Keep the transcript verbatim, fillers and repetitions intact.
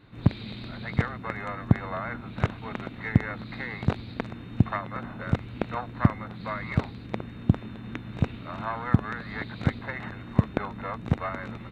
I think everybody ought to realize that this was a J F K promise and no promise by you. Uh, however, the expectations were built up by the